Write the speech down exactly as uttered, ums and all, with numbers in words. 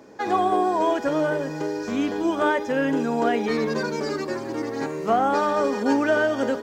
Un autre qui pourra te noyer. Va, rouleur de